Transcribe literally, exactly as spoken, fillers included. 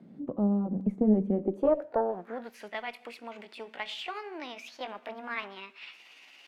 Исследователи — это те, кто будут создавать, пусть, может быть, и упрощенные схемы понимания